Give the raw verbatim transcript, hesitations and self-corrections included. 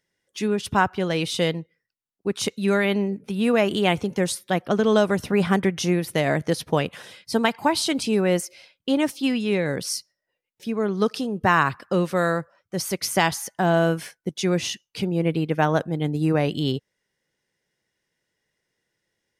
Jewish population, which you're in the U A E. I think there's like a little over three hundred Jews there at this point. So my question to you is, in a few years, if you were looking back over the success of the Jewish community development in the U A E,